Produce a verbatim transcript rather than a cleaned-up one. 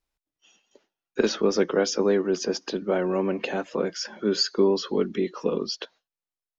This was aggressively resisted by Roman Catholics, whose schools would be closed.